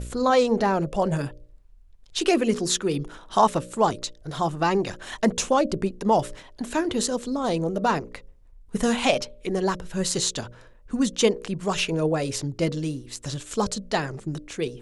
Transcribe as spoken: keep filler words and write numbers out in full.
flying down upon her. She gave a little scream, half of fright and half of anger, and tried to beat them off, and found herself lying on the bank, with her head in the lap of her sister, who was gently brushing away some dead leaves that had fluttered down from the tree.